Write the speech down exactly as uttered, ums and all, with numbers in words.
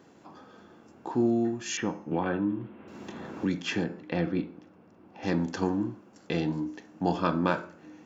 Khoo Seok Wan, Richard Eric Holttum and Mohamed